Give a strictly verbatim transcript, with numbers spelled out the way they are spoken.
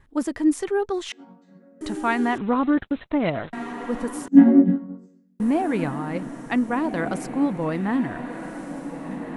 was a considerable sh to find that Robert was fair, with a merry eye and rather a schoolboy manner.